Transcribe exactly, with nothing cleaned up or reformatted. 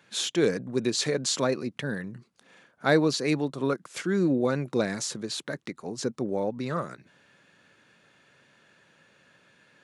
stood with his head slightly turned, I was able to look through one glass of his spectacles at the wall beyond.